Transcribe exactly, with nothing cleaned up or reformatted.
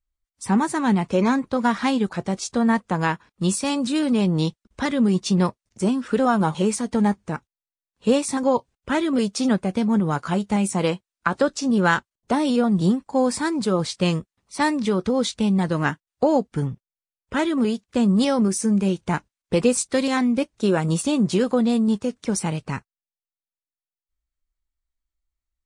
様々なテナントが入る形となったが、にせんじゅうねんにパルムいちの全フロアが閉鎖となった。閉鎖後、パルムいちの建物は解体され、跡地にはだいよん銀行三条支店、三条東支店などがオープン。パルム いってんに を結んでいたペデストリアンデッキはにせんじゅうごねんに撤去された。